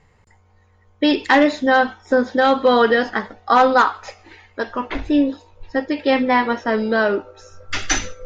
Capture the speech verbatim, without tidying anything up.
Three additional snowboarders are unlocked when completing certain game levels and modes.